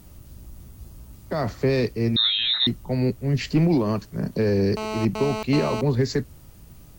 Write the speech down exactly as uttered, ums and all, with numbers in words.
café, ele como um estimulante, né? É, ele bloqueia alguns receptores